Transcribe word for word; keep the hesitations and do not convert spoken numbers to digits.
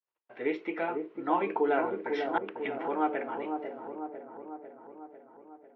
Característica no vincular al personal en forma permanente.